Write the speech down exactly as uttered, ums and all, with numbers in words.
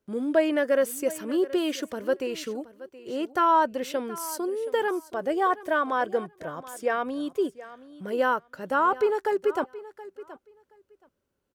मुम्बैनगरस्य समीपेषु पर्वतेषु एतादृशं सुन्दरं पदयात्रामार्गं प्राप्स्यामीति मया कदापि न कल्पितम्।